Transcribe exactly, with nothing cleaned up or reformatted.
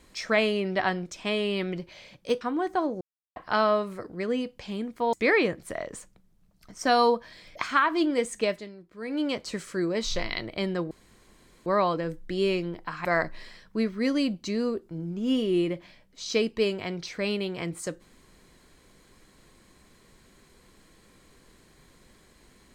trained, untamed, it comes with a lot of really painful experiences. So having this gift and bringing it to fruition in the world of being a hiver, we really do need shaping and training and support